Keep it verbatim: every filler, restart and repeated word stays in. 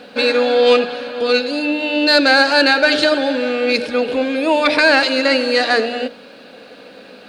قل إنما أنا بشر مثلكم يوحى إلي أن